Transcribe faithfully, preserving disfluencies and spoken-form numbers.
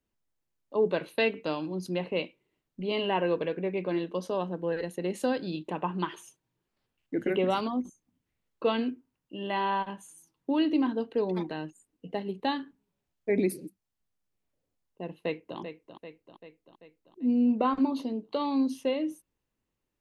Uh, perfecto. Es un viaje bien largo, pero creo que con el pozo vas a poder hacer eso y capaz más. Yo Así creo que que sí. vamos con las últimas dos preguntas. ¿Estás lista? Estoy listo. Perfecto. Perfecto, perfecto, perfecto, perfecto. Mm, Vamos entonces